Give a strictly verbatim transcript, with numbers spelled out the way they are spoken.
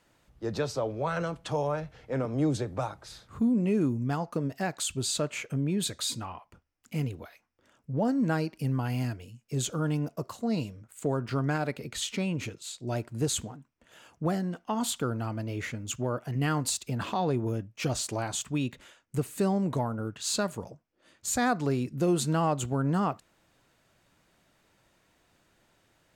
You're just a wind-up toy in a music box. Who knew Malcolm X was such a music snob? Anyway, One Night in Miami is earning acclaim for dramatic exchanges like this one. When Oscar nominations were announced in Hollywood just last week, the film garnered several. Sadly, those nods were not